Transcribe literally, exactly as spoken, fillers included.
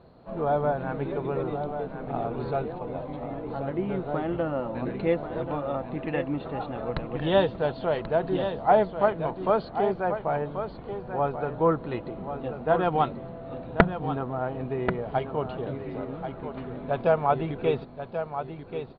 to have an amicable uh, result for that. Already you filed a one case about uh, T T D administration about it. Yes, that's right. That is, yes, I have filed. No, first case I filed was the gold plating. Yes. That I won. That I won in the, uh, in the High Court here. High Court. That time Adi case. That time Adi case.